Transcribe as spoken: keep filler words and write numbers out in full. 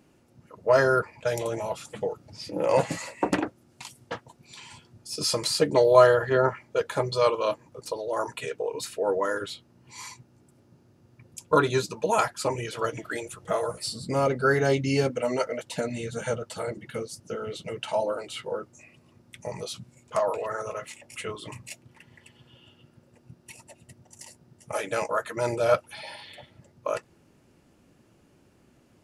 wire dangling off the board. So this is some signal wire here that comes out of a, it's an alarm cable. It was four wires. Already used the black, so I'm going to use red and green for power. This is not a great idea, but I'm not going to tend these ahead of time because there is no tolerance for it on this power wire that I've chosen. I don't recommend that, but